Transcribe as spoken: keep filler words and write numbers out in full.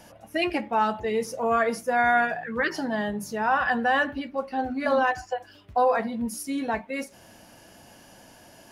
think about this, or is there a resonance? Yeah, and then people can realize that, oh, I didn't see like this.